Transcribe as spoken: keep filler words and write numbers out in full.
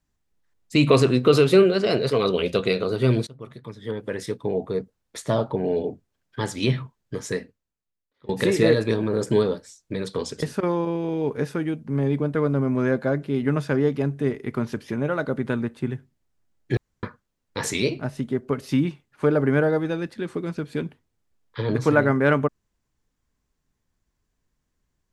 Sí, Concep- Concepción es, es lo más bonito que Concepción. No sé por qué Concepción me pareció como que estaba como más viejo, no sé. Como que la Sí, ciudad de las eh, viejas más nuevas, menos Concepción. eso, eso yo me di cuenta cuando me mudé acá, que yo no sabía que antes eh, Concepción era la capital de Chile. ¿Ah, sí? Así que por sí, fue la primera capital de Chile, fue Concepción. Ah, no Después la sabía. cambiaron por...